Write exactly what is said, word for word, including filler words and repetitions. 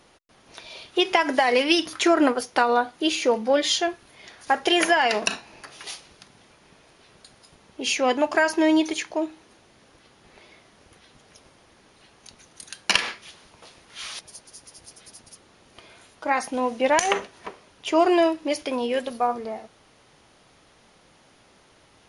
И так далее. Видите, черного стало еще больше. Отрезаю еще одну красную ниточку. Красную убираю, черную вместо нее добавляю.